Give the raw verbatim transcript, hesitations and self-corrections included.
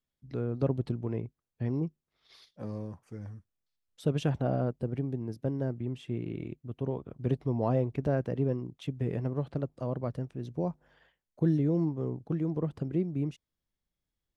ضربة البنية. فاهمني؟ اه فاهم. بص يا باشا، احنا التمرين بالنسبة لنا بيمشي بطرق برتم معين كده تقريبا شبه. احنا بنروح تلات او اربع ايام في الاسبوع. كل يوم كل يوم بروح تمرين بيمشي